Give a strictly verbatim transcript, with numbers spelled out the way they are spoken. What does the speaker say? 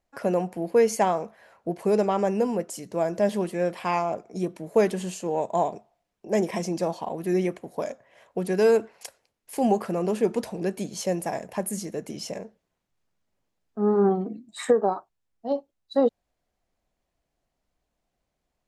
可能不会像我朋友的妈妈那么极端，但是我觉得她也不会就是说，哦，那你开心就好，我觉得也不会。我觉得父母可能都是有不同的底线在，他自己的底线。嗯，是的。哎，所以